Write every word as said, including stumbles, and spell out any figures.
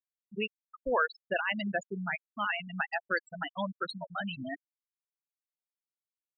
weekly course that I'm investing my time and my efforts and my own personal money in,